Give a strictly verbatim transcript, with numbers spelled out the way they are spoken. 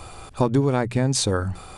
I'll do what I can, sir.